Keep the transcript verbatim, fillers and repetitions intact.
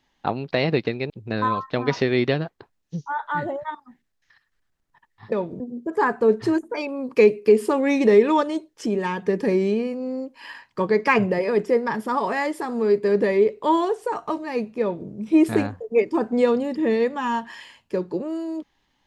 Ổng té từ trên cái nền một trong cái series đó đó. À, à thế nào? Kiểu tức là tớ chưa xem cái cái series đấy luôn ý, chỉ là tớ thấy có cái cảnh đấy ở trên mạng xã hội ấy, xong rồi tớ thấy ô sao ông này kiểu hy sinh À, về nghệ thuật nhiều như thế mà kiểu cũng